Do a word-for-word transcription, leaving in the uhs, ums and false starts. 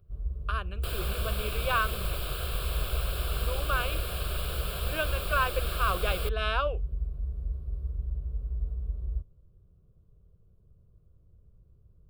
อ่านหนังสือในวันนี้หรือยังรู้ไหมเรื่องนั้นกลายเป็นข่าวใหญ่ไปแล้ว